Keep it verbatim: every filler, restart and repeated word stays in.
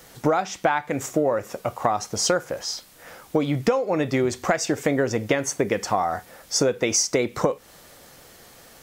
Brush back and forth across the surface. What you don't want to do is press your fingers against the guitar so that they stay put.